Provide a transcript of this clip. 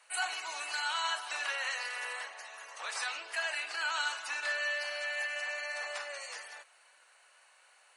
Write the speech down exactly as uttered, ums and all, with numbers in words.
शंभुनाथ रे ओ शंकरनाथ रे।